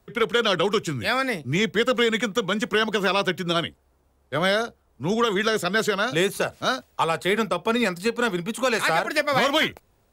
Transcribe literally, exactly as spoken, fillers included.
చెప్పినప్పుడే నాకు డౌట్ వచ్చింది. ఏమని? నీ పీత ప్రేమికింత మంచి ప్రేమ కథ ఎలా తట్టిందా అని. ఏమయ్యా నువ్వు కూడా వీళ్ళ సన్యాసేనా? లేదు సార్, అలా చేయడం తప్పని ఎంత చెప్పినా వినిపించుకోలేదు సార్.